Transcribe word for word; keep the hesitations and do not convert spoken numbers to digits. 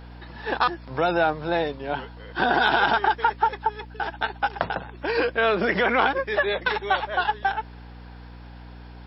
Brother, I'm playing, yo. That was a good one.